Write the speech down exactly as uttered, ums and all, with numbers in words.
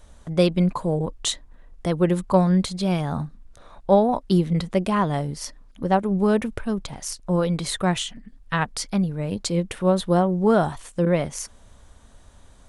Had they been caught, they would have gone to jail, or even to the gallows, without a word of protest or indiscretion. At any rate, it was well worth the risk.